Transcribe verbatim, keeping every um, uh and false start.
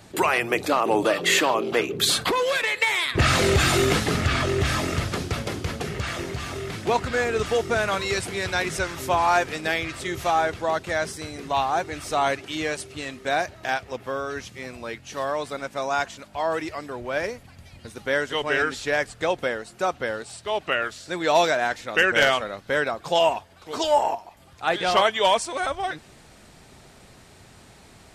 Brian McDonald and Sean Mapes. Who with it now? Welcome into the bullpen on E S P N ninety-seven point five and ninety-two point five, broadcasting live inside E S P N Bet at LaBerge in Lake Charles. N F L action already underway as the Bears Go are playing Bears. the Jags. Go Bears. Dub Bears. Go Bears. I think we all got action on Bear the Bears down. right now. Bear down. Claw. Claw. Claw. I don't. Sean, you also have one?